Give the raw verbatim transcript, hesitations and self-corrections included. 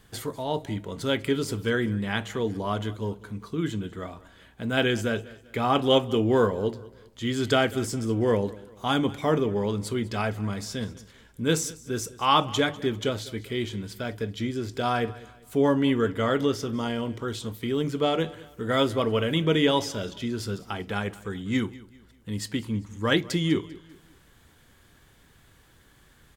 for all people. And so that gives us a very natural, logical conclusion to draw. And that is that God loved the world. Jesus died for the sins of the world. I'm a part of the world, and so he died for my sins. And this, this objective justification, this fact that Jesus died for me regardless of my own personal feelings about it, regardless about what anybody else says, Jesus says, I died for you. And he's speaking right to you.